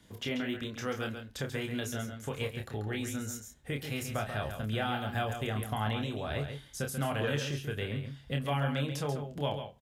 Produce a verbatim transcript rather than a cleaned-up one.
generally been driven to veganism for ethical reasons. Who cares about health? I'm young, I'm healthy, I'm fine anyway, so it's not an issue for them. Environmental, well,